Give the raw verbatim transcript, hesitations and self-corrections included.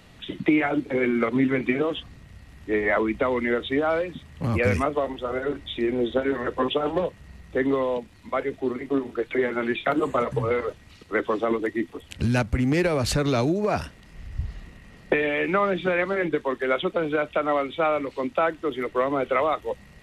existía antes del dos mil veintidós, que auditaba universidades, okay. y además vamos a ver si es necesario reforzarlo. Tengo varios currículums que estoy analizando para poder reforzar los equipos. ¿La primera va a ser la UBA? Eh, no necesariamente, porque las otras ya están avanzadas los contactos y los programas de trabajo.